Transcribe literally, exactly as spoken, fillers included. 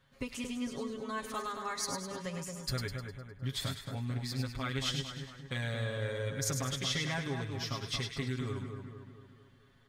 Beklediğiniz oyunlar falan varsa onları da yazın. Tabii, tabii. Lütfen onları bizimle paylaşın. Ee, mesela başka şeyler de olabilir şu anda chatte görüyorum.